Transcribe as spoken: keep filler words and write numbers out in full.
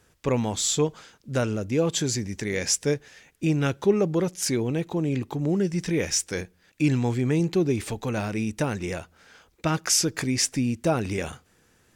promosso dalla Diocesi di Trieste in collaborazione con il Comune di Trieste, il Movimento dei Focolari Italia, Pax Christi Italia,